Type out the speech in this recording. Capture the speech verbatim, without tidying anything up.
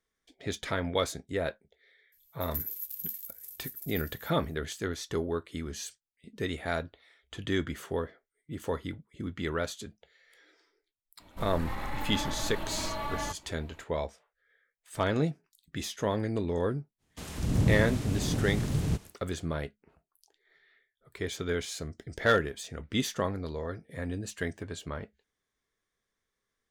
his time wasn't yet, um, to, you know, to come. There was, there was still work he was, that he had to do before, before he, he would be arrested. Um, Ephesians six, verses ten to twelve. Finally, be strong in the Lord and in the strength of his might. Okay, so there's some imperatives, you know, be strong in the Lord and in the strength of his might.